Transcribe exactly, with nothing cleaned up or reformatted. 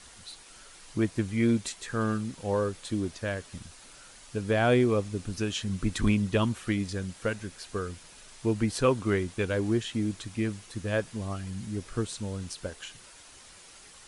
with the view to turn or to attacking. The value of the position between Dumfries and Fredericksburg will be so great that I wish you to give to that line your personal inspection.